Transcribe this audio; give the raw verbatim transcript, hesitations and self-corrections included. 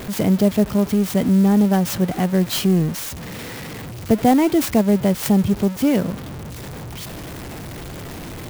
and difficulties that none of us would ever choose. But then I discovered that some people do.